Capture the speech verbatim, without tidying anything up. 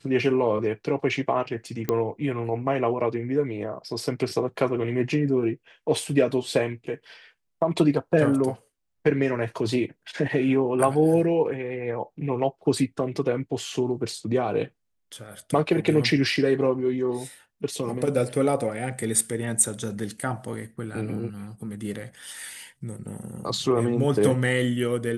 studia ce lode, però poi ci parli e ti dicono: Io non ho mai lavorato in vita mia, sono sempre stato a casa con i miei genitori, ho studiato sempre. Tanto di Certo. cappello, per me non è così. Io Eh, eh, lavoro e ho- non ho così tanto tempo solo per studiare, ma certo, anche perché non ci ovvio. riuscirei proprio io Ma poi dal personalmente. tuo lato hai anche l'esperienza già del campo, che quella Mm, non, come dire, non, è molto assolutamente. meglio